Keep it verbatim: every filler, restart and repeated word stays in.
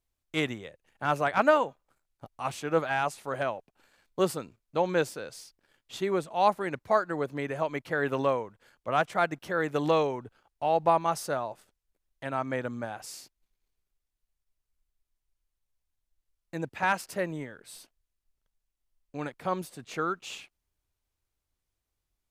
idiot. And I was like, I know. I should have asked for help. Listen, don't miss this. She was offering to partner with me to help me carry the load, but I tried to carry the load all by myself, and I made a mess. In the past ten years, when it comes to church,